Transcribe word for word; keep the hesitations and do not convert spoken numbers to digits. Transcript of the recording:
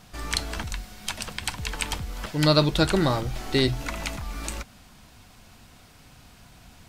Bununla da bu takım mı abi? Değil.